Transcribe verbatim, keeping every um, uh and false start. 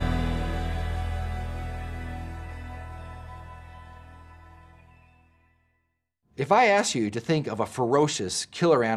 If I ask you to think of a ferocious killer animal,